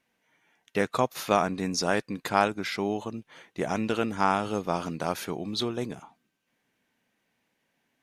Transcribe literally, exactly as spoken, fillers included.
Der Kopf war an den Seiten kahl geschoren, die anderen Haare waren dafür umso länger.